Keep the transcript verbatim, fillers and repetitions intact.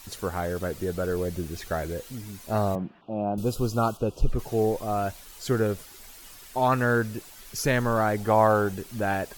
for hire might be a better way to describe it. Mm-hmm. Um, and this was not the typical uh, sort of honored samurai guard that